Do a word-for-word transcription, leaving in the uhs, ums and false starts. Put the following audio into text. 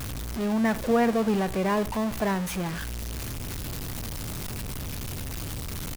de un acuerdo bilateral con Francia.